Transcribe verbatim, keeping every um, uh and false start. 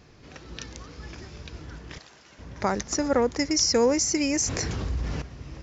Пальцы в рот и веселый свист.